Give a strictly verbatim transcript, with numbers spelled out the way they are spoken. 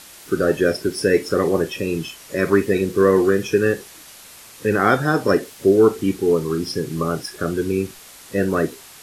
for digestive sake, so I don't want to change everything and throw a wrench in it. And I've had like four people in recent months come to me and like